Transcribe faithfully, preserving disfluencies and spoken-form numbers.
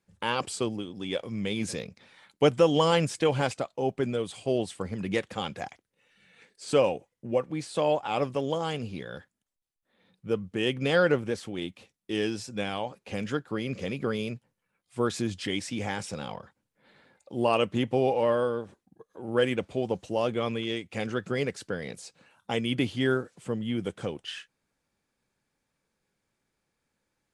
absolutely amazing. But the line still has to open those holes for him to get contact. So what we saw out of the line here, the big narrative this week is now Kendrick Green, Kenny Green versus J C Hassenauer. A lot of people are ready to pull the plug on the Kendrick Green experience. I need to hear from you, the coach.